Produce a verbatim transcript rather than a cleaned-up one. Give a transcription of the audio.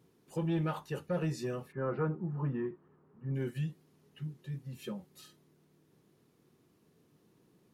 Le premier martyr parisien fut un jeune ouvrier d'une vie tout édifiante.